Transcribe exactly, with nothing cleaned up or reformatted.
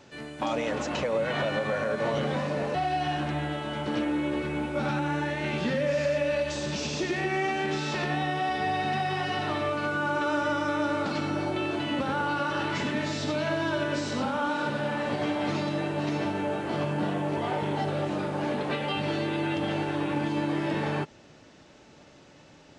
Audience killer if I've ever heard one.